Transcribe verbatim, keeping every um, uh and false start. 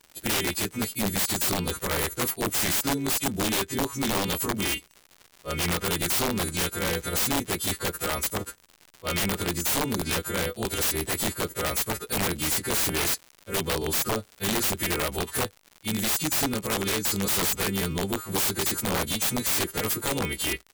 приоритетных инвестиционных проектов общей стоимостью более трех миллионов рублей. Помимо традиционных для края отраслей, таких как транспорт, помимо традиционных для края отраслей, таких как транспорт, энергетика, связь, рыболовство, лесопереработка, инвестиции направляются на создание новых высокотехнологичных секторов экономики,